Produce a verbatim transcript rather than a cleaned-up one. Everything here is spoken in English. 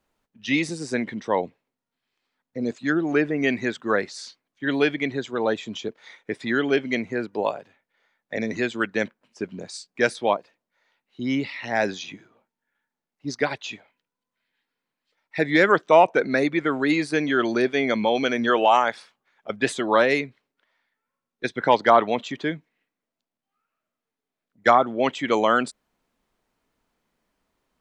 Jesus is in control. And if you're living in His grace, if you're living in His relationship, if you're living in His blood and in His redemptiveness, guess what? He has you. He's got you. Have you ever thought that maybe the reason you're living a moment in your life of disarray is because God wants you to? God wants you to learn